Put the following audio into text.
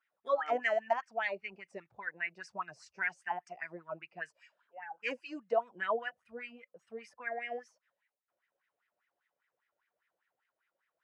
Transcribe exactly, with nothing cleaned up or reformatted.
Well, and, and that's why I think it's important. I just want to stress that to everyone, because if you don't know what three three square is,